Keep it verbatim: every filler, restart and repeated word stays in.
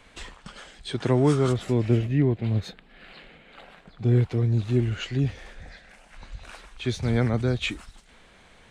Все травой заросло, дожди вот у нас до этого неделю шли. Честно, я на даче